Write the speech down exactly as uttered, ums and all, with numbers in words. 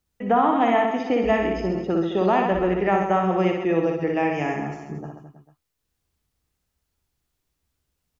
Daha hayati şeyler için çalışıyorlar da böyle biraz daha hava yapıyor olabilirler yani aslında.